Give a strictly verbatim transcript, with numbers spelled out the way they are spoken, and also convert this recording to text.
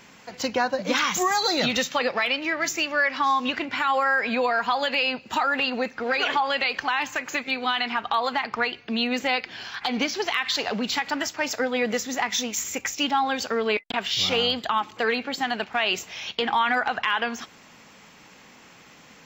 Together. It's yes. brilliant. You just plug it right into your receiver at home. You can power your holiday party with great right. holiday classics if you want and have all of that great music. And this was actually, we checked on this price earlier, this was actually sixty dollars earlier. We have wow. shaved off thirty percent of the price in honor of Adam's